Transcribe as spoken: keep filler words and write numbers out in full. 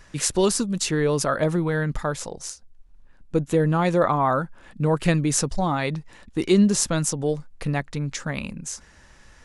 Explosive materials are everywhere in parcels, but there neither are, nor can be supplied, the indispensable connecting trains.